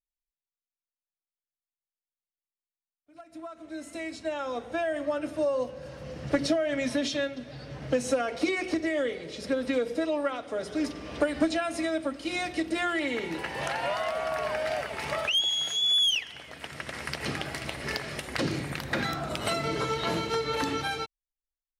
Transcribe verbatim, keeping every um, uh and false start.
We'd like to welcome to the stage now a very wonderful Victorian musician, Miss uh, Kia Kadiri. She's going to do a fiddle rap for us. Please bring, put your hands together for Kia Kadiri.